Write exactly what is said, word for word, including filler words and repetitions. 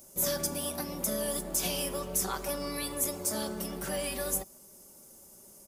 Tucked me under the table, talking rings and talking cradles.